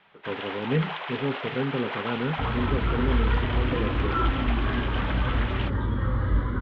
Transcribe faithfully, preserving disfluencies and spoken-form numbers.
El reglament és el torrent de la Cabana dins del terme municipal de l'Artés.